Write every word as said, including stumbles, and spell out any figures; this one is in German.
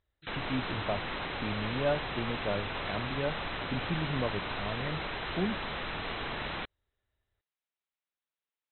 Gebiet umfasst Guinea, Senegal, Gambia, den südlichen Mauretanien und